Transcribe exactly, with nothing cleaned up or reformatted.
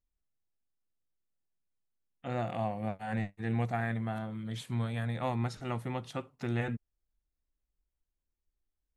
لا اه يعني للمتعة، يعني ما مش م... يعني اه مثلا لو في ماتشات اللي هي